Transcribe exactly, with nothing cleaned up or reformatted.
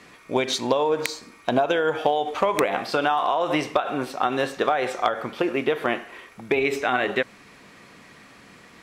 which loads another whole program. So now all of these buttons on this device are completely different based on a different